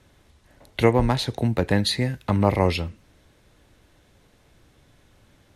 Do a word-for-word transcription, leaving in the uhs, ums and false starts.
Troba massa competència amb la Rosa.